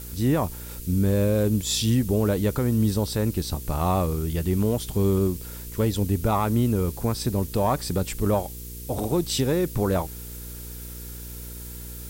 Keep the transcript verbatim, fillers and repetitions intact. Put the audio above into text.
dire. Même si, bon, là, il y a quand même une mise en scène qui est sympa. Il euh, y a des monstres, euh, tu vois, ils ont des baramines euh, coincées dans le thorax. Et bah, tu peux leur retirer pour les...